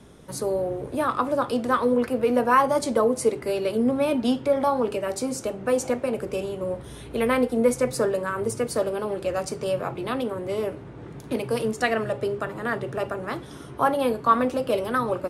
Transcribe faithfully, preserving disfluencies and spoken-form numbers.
So yeah அவ்வளோதான். இதுதான் உங்களுக்கு இல்லை வேறு ஏதாச்சும் டவுட்ஸ் இருக்குது, இல்லை இன்னுமே டீட்டெயில்டாக உங்களுக்கு ஏதாச்சும் ஸ்டெப் பை ஸ்டெப் எனக்கு தெரியணும், இல்லைனா எனக்கு இந்த ஸ்டெப் சொல்லுங்கள் அந்த ஸ்டெப் சொல்லுங்கன்னு உங்களுக்கு ஏதாச்சும் தேவை அப்படின்னா நீங்கள் வந்து எனக்கு இன்ஸ்டாகிராமில் பிங் பண்ணுங்கள், நான் ரிப்ளை பண்ணுவேன். ஆர் நீங்கள் எங்கள் காமெண்ட்லேயே கேளுங்க, நான் உங்களுக்கு